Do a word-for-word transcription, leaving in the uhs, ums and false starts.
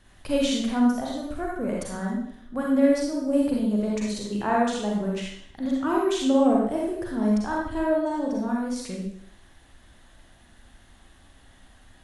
Cation comes at an appropriate time when there is an awakening of interest in the Irish language and an Irish lore of every kind unparalleled in our history.